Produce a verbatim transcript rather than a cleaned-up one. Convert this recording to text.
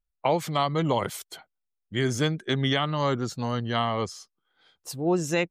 Aufnahme läuft. Wir sind im Januar des neuen Jahres. zweitausendsechs